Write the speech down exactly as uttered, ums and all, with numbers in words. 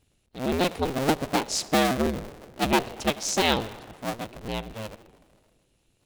And when they come to look at that spare room, they have to take sound before they can navigate it.